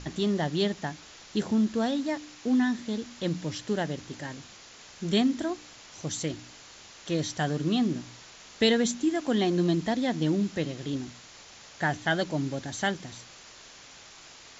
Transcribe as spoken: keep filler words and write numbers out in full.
una tienda abierta y junto a ella un ángel en postura vertical. Dentro, José, que está durmiendo, pero vestido con la indumentaria de un peregrino, calzado con botas altas.